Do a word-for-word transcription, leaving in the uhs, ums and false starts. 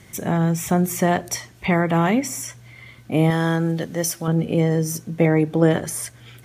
uh, Sunset Paradise, and this one is Berry Bliss.